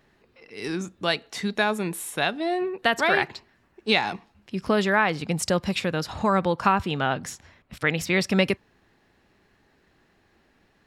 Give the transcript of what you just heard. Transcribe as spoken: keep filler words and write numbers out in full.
is like two thousand seven. That's right? Correct. Yeah. If you close your eyes, you can still picture those horrible coffee mugs. If Britney Spears can make it